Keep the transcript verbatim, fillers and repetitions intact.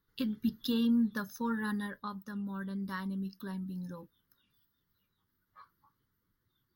It became the forerunner of the modern dynamic climbing rope.